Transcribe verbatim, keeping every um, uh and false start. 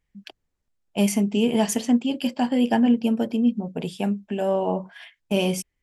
eh, sentir, hacer sentir que estás dedicándole tiempo a ti mismo. Por ejemplo, eh,